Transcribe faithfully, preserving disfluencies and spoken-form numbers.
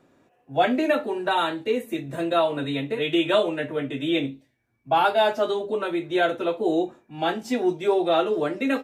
వండిన కుండ అంటే సిద్ధంగా ఉన్నది, అంటే రెడీగా ఉన్నటువంటిది అని. బాగా చదువుకున్న విద్యార్థులకు మంచి ఉద్యోగాలు వండిన